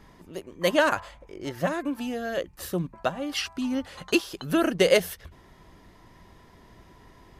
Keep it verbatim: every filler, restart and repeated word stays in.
Naja, sagen wir zum Beispiel, ich würde es